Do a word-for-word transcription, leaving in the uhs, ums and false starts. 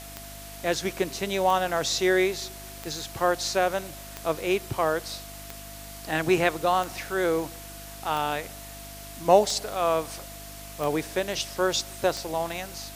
As we continue on in our series, this is part seven of eight parts, and we have gone through uh, most of, well, we finished First Thessalonians,